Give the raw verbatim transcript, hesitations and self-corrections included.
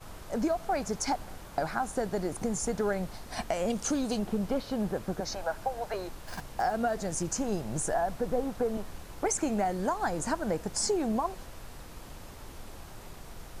The operator TEPCO has said that it's considering uh, improving conditions at Fukushima for the uh, emergency teams, uh, but they've been risking their lives, haven't they, for two months?